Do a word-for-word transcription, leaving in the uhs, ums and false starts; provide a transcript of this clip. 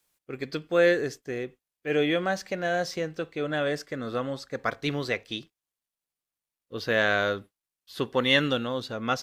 Porque tú puedes, este, pero yo más que nada siento que una vez que nos vamos, que partimos de aquí, o sea, suponiendo, ¿no? O sea, más